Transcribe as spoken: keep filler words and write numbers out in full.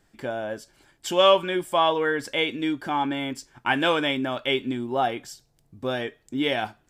because twelve new followers, eight new comments. I know it ain't no eight new likes, but yeah,